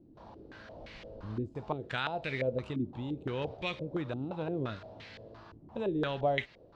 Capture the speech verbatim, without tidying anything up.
Descer pra cá, tá ligado? Daquele pique. Opa, com cuidado, né, mano? Olha ali, ó, o barco.